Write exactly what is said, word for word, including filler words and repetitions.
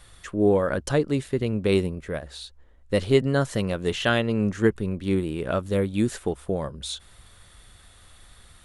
She wore a tightly fitting bathing dress that hid nothing of the shining, dripping beauty of their youthful forms.